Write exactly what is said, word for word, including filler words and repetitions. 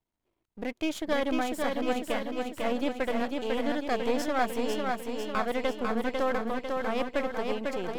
ബ്രിട്ടീഷുകാരുമായി സഹകരിക്കാൻ ധൈര്യപ്പെടുന്ന ഏതൊരു തദ്ദേശവാസിയെയും അവരുടെ കുടുംബത്തോടൊപ്പം ഭയപ്പെടുത്തുകയും ചെയ്തു.